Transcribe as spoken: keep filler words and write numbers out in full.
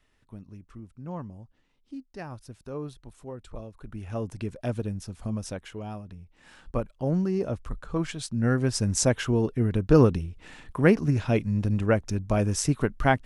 frequently proved normal, he doubts if those before twelve could be held to give evidence of homosexuality, but only of precocious nervous and sexual irritability, greatly heightened and directed by the secret practice